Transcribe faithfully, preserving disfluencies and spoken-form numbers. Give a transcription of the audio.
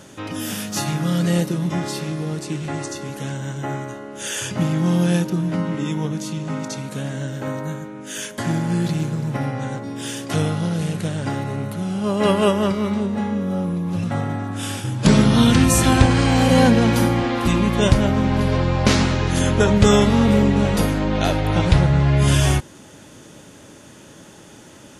지원해도 지워지지가 않아 미워해도 미워지지가 않아 그리움만 더해가는 걸 너를 사랑하기가 난 너무나 아파